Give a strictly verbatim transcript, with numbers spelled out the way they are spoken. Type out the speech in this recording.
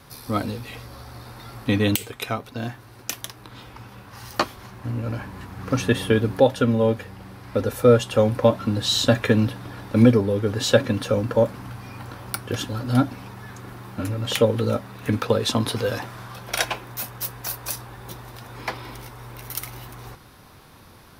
right near the, near the end of the cap there. I'm going to push this through the bottom lug of the first tone pot and the second, the middle lug of the second tone pot, just like that. I'm going to solder that in place onto there.